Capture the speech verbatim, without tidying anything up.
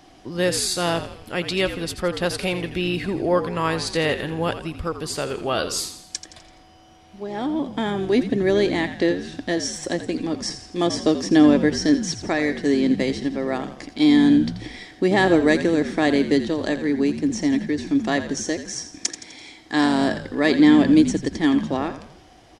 this uh, idea for this protest came to be, who organized it, and what the purpose of it was. Well, um, we've been really active, as I think most, most folks know, ever since prior to the invasion of Iraq. And we have a regular Friday vigil every week in Santa Cruz from five to six. Uh, right now it meets at the town clock.